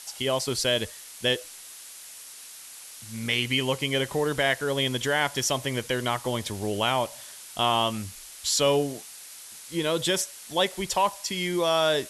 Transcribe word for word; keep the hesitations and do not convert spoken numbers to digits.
He also said that maybe looking at a quarterback early in the draft is something that they're not going to rule out. Um, so, you know, just like we talked to you uh,